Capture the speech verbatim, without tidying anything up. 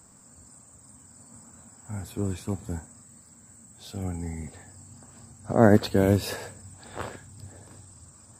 That's really something so neat. All right, guys.